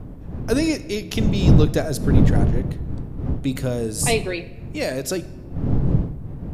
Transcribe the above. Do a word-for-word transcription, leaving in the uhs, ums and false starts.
I think it, it can be looked at as pretty tragic because... I agree. Yeah, it's like